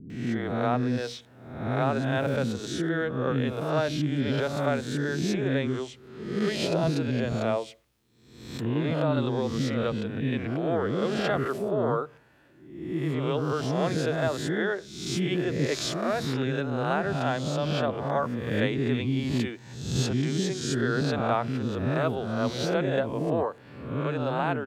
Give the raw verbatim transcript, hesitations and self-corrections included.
God is, God is manifest in the Spirit, or in the flesh, being justified in the Spirit, seen of angels, preached unto the Gentiles, believed on in the world, received up in, in glory. Romans chapter four, if you will, verse one, he says, Now the Spirit speaketh expressly that in the latter time some shall depart from the faith, giving heed to seducing spirits and doctrines of devils. Now, we studied that before, but in the latter